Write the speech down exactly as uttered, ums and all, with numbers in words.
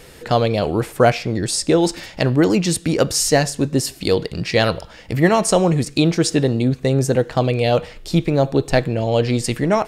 coming out, refreshing your skills, and really just be obsessed with this field in general. If you're not someone who's interested in new things that are coming out, keeping up with technologies, if you're not